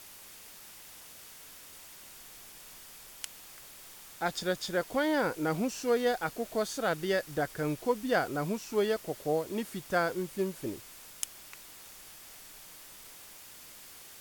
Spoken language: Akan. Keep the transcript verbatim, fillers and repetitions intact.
Akyerɛkyerɛ kwan a n'ahosuo yɛ akokɔ sradeɛ da kanko bi a n'ahosuo yɛ kɔkɔɔ ne fitaa mfimfini.